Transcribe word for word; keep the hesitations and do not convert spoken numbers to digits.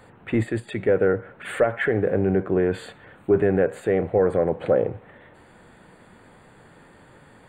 pieces together, fracturing the endonucleus within that same horizontal plane.